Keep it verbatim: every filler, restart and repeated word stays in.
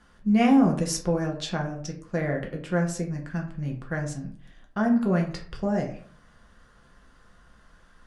"Now," the spoiled child declared, addressing the company present, "I'm going to play."